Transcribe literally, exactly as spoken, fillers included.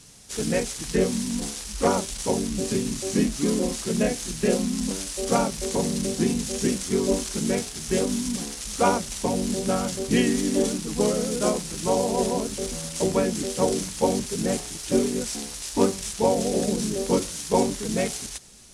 Connect them microphones in speaker. Connect them microphones in speaker. Connect them microphones. Now hear the word of the Lord. When your phone connected to you, put phone, put phone connected.